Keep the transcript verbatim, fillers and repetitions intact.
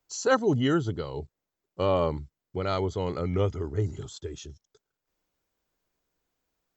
Several years ago, um, when I was on another radio station,